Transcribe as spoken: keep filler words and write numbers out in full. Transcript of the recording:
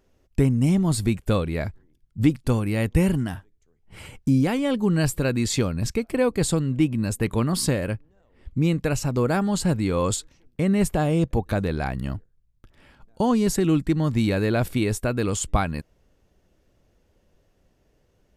tenemos victoria, victoria eterna. Y hay algunas tradiciones que creo que son dignas de conocer mientras adoramos a Dios en esta época del año. Hoy es el último día de la fiesta de los panes.